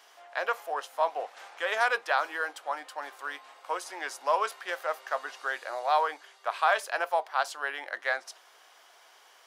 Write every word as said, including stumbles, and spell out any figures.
and a forced fumble. Gay had a down year in twenty twenty-three, posting his lowest P F F coverage grade and allowing the highest N F L passer rating against